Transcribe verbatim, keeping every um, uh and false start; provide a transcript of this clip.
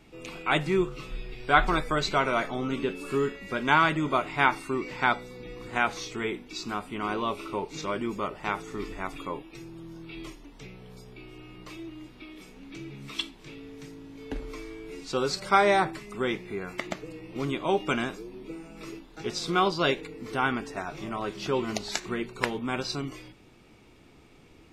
I do, back when I first started, I only dipped fruit, but now I do about half fruit, half half straight snuff. You know, I love Coke, so I do about half fruit, half Coke. So this Kayak grape here, when you open it, it smells like Dimetapp, you know, like children's grape cold medicine.